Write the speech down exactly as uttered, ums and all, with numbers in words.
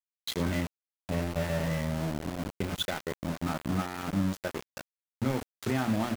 eh, che non scade una, una, una statezza. Noi offriamo anche